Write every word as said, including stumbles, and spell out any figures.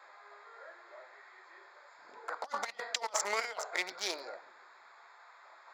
Какой, блядь, Томас Морес привидение?